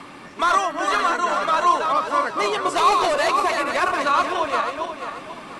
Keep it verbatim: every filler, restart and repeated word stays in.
मारो मुझे मारो मारो नहीं ये मजाक हो रहा है एक सेकंड यार मजाक हो रहा है